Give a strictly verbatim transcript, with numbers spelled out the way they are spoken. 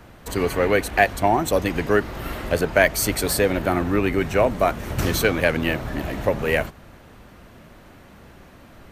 Two or three weeks at times. I think the group as a back six or seven have done a really good job, but you certainly haven't, you know, probably out.